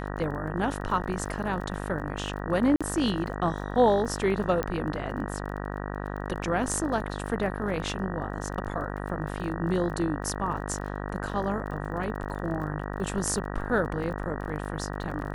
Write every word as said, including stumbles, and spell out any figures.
there were enough poppies cut out to furnish, when in seed, a whole street of opium dens. The dress selected for decoration was, apart from a few mildewed spots, the color of ripe corn, which was superbly appropriate for September